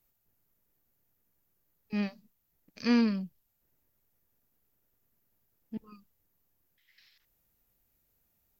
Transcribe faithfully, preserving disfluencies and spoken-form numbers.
ừ, ừ, ừ.